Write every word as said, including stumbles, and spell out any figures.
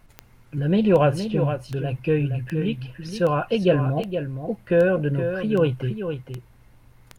L'amélioration de l'accueil du public sera également au cœur de nos priorités.